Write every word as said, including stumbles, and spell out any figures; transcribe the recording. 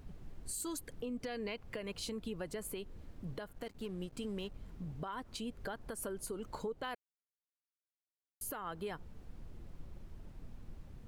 सुस्त internet connection की वजह से दफ्तर की मीटिंग में बातचीत का तसलसल खोता सा आ गया।